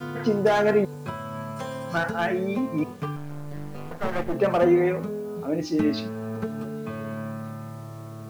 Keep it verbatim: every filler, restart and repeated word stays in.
ചിന്താഗതി കുറ്റം പറയുകയോ അവന് ശേഷം